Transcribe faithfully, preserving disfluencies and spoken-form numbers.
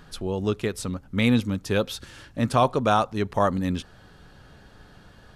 So we'll look at some management tips and talk about the apartment industry.